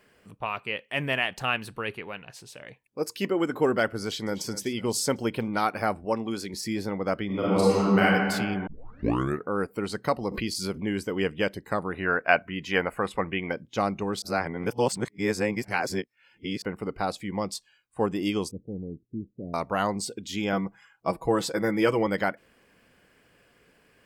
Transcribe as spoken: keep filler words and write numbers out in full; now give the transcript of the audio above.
the pocket, and then at times break it when necessary. Let's keep it with the quarterback position then, since the Eagles simply cannot have one losing season without being the most dramatic team on earth. There's a couple of pieces of news that we have yet to cover here at B G N, the first one being that John Dorsey is he's been for the past few months for the Eagles, the former uh, Browns G M, of course, and then the other one that got